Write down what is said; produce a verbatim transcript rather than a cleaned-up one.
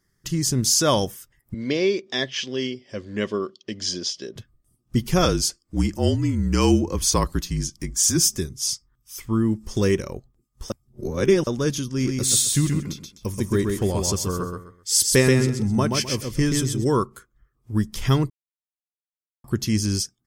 himself may actually have never existed. Because we only know of Socrates' existence through Plato. What allegedly a student of the great philosopher spends much of his work recounting Socrates'